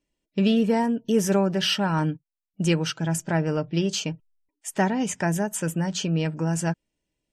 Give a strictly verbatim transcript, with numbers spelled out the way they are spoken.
«Вивиан из рода Шаан», — девушка расправила плечи, стараясь казаться значимее в глазах